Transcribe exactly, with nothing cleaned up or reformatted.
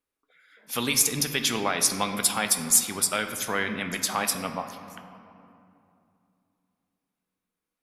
The least individualized among the Titans, he was overthrown in the Titanomachy.